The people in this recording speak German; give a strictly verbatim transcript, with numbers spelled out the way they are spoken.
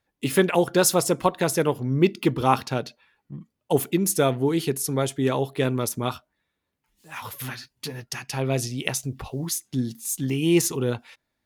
Ich finde auch das, was der Podcast ja noch mitgebracht hat, auf Insta, wo ich jetzt zum Beispiel ja auch gern was mache, auch da teilweise die ersten Posts lese oder